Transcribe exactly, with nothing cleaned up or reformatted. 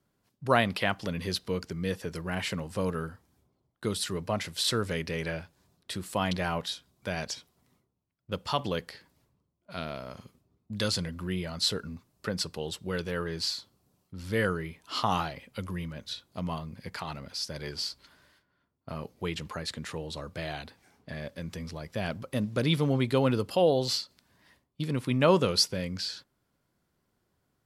Bryan Caplan, in his book, The Myth of the Rational Voter, goes through a bunch of survey data to find out that the public uh, doesn't agree on certain principles where there is very high agreement among economists. That is, uh, wage and price controls are bad and, and things like that. And but even when we go into the polls, even if we know those things,